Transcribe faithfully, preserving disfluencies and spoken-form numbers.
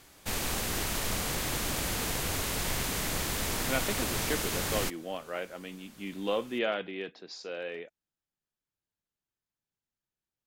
And I think as a shipper, that's all you want, right? I mean, you, you love the idea to say,